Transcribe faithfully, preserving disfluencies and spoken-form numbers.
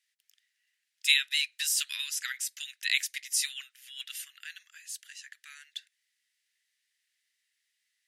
Der Weg bis zum Ausgangspunkt der Expedition wurde von einem Eisbrecher gebahnt.